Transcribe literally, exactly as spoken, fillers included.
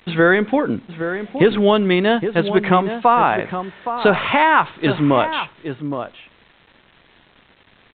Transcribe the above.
is very important. Very important. His one mina His has, one become mina five. has become five. So half so is much. Half is much.